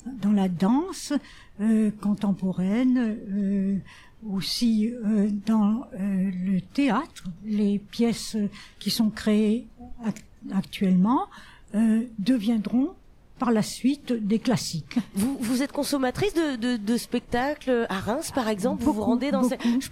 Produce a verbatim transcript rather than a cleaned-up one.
dans la danse euh, contemporaine, euh, aussi euh, dans euh, le théâtre, les pièces qui sont créées act- actuellement euh, deviendront par la suite des classiques. Vous, vous êtes consommatrice de, de, de spectacles à Reims, par exemple? Beaucoup, vous vous rendez dans ces...